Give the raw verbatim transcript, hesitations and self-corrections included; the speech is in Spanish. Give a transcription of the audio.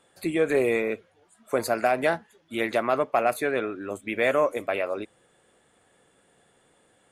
El castillo de Fuensaldaña y el llamado Palacio de los Vivero en Valladolid.